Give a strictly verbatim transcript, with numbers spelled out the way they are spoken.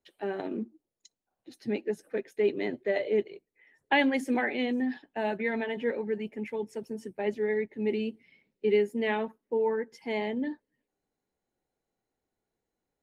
um, just to make this quick statement that it, I am Lisa Martin, uh, Bureau Manager over the Controlled Substance Advisory Committee. It is now four ten.